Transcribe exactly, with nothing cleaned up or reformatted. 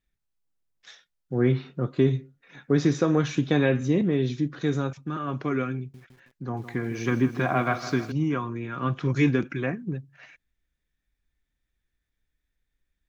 Oui, OK. Oui, c'est ça. Moi, je suis canadien, mais je vis présentement en Pologne. Donc, euh, j'habite à Varsovie. On est entouré de plaines.